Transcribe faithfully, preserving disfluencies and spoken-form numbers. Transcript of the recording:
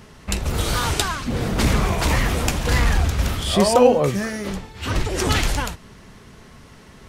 She's so okay.